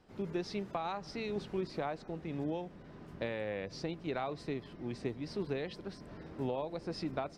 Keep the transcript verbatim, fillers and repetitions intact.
Tudo desse impasse, os policiais continuam é, sem tirar os, os serviços extras, logo essas cidades